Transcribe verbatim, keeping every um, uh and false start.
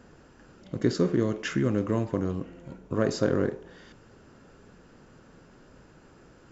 okay so for your tree on the ground for the right side right